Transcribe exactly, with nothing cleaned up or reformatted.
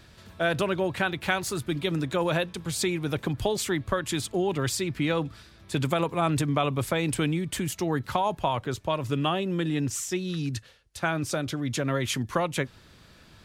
Uh, Donegal County Council has been given the go-ahead to proceed with a compulsory purchase order, C P O, to develop land in Ballybofane to a new two-storey car park as part of the nine million seed town centre regeneration project.